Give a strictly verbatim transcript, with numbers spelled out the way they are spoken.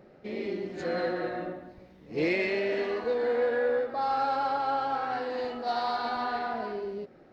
Hither by and by.